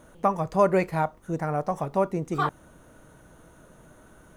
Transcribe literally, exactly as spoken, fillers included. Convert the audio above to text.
ต้องขอโทษด้วยครับคือทางเราต้องขอโทษจริงๆ